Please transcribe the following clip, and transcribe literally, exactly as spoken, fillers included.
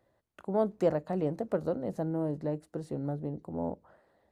como tierra caliente, perdón, esa no es la expresión, más bien como